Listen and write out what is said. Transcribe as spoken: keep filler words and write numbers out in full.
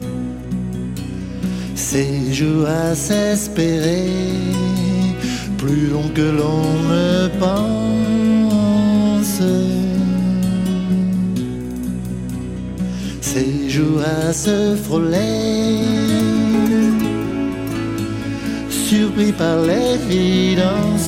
Ces jours à s'espérer, plus long que l'on ne pense. Ces jours à se frôler, surpris par l'évidence.